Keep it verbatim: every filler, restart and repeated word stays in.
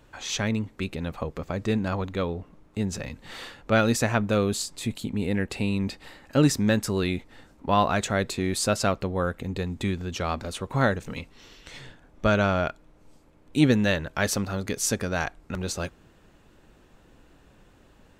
a shining beacon of hope. If I didn't, I would go insane. But at least I have those to keep me entertained, at least mentally, while I try to suss out the work and then do the job that's required of me. But uh, even then, I sometimes get sick of that. And I'm just like,